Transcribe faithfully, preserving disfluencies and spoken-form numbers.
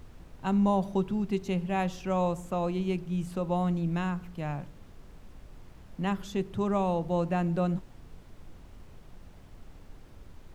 اما خطوط چهره‌اش را سایه گیسوانی محو کرد. نقش تو را با دندان